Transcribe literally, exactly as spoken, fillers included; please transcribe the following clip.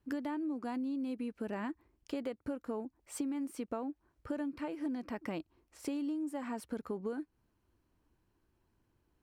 गोदान मुगानि नेभिफोरा केडेटफोरखौ सीमेनशिपआव फोरोंथाय होनो थाखाय सेइलिं जाहाजफोरखौबो